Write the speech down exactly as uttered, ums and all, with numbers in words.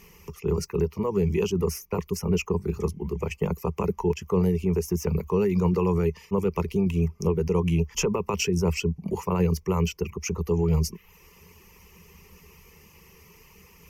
szkieletonowym, wieży do startów saneczkowych, rozbudów właśnie akwaparku, czy kolejnych inwestycjach na kolei gondolowej, nowe parkingi, nowe drogi. Trzeba patrzeć zawsze, uchwalając plan, czy też go przygotowując.